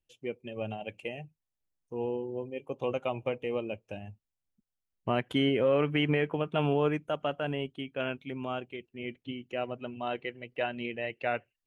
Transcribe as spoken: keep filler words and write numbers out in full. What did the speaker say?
भी अपने बना रखे हैं, तो वो मेरे को थोड़ा कंफर्टेबल लगता है। बाकी और भी मेरे को मतलब और इतना पता नहीं कि करंटली मार्केट नीड की क्या, मतलब मार्केट में क्या नीड है, क्या